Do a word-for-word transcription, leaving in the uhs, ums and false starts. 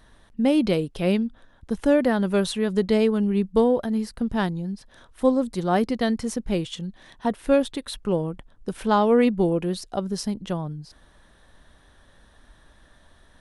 May Day came, the third anniversary of the day when Ribot and his companions, full of delighted anticipation, had first explored the flowery borders of the Saint John's.